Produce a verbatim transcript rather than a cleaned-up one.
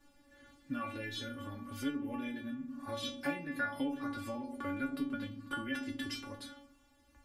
Na het lezen van vele beoordelingen had ze eindelijk haar oog laten vallen op een laptop met een QWERTY toetsenbord.